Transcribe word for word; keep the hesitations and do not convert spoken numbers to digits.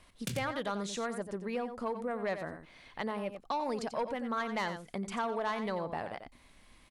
He found it on the shores of the Rio Cobra River, and I have only to open my mouth and tell what I know about it.